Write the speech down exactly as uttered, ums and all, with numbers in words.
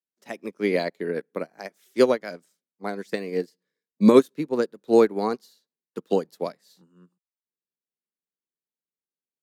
technically accurate, but I feel like I've my understanding is most people that deployed once deployed twice. Mm-hmm.